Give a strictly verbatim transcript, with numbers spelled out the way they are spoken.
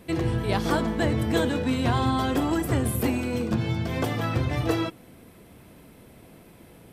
يا حبة قلبي يا عروس الزين.